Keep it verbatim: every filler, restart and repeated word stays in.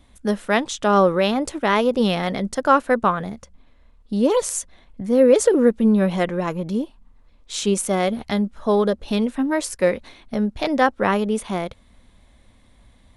The French doll ran to Raggedy Ann and took off her bonnet. "Yes, there is a rip in your head, Raggedy," she said, and pulled a pin from her skirt and pinned up Raggedy's head.